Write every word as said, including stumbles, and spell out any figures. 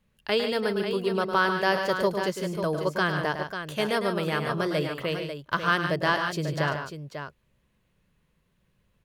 ꯑꯩꯅ ꯃꯅꯤꯄꯨꯔꯒꯤ ꯃꯄꯥꯟꯗ ꯆꯠꯊꯣꯛ ꯆꯠꯁꯤꯟ ꯇꯧꯕ ꯀꯥꯟꯗ ꯈꯦꯟꯅꯕ ꯃꯌꯥꯝ ꯑꯃ ꯂꯩꯈ꯭ꯔꯦ, ꯑꯍꯥꯟꯕꯗ ꯆꯤꯟꯖꯥꯛ꯫